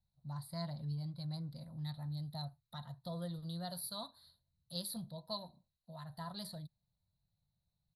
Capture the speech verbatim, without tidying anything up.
va a ser evidentemente una herramienta para todo el universo, es un poco coartarle sol-